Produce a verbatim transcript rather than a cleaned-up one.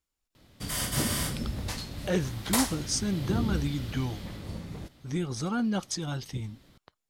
Ad dduɣ sanda ad yeddu, d iɣeẓṛan neɣ d tiɣaltin.